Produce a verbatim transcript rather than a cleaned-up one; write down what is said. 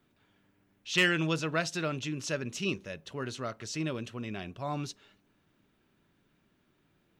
Sharon was arrested on June seventeenth at Tortoise Rock Casino in twenty-nine Palms.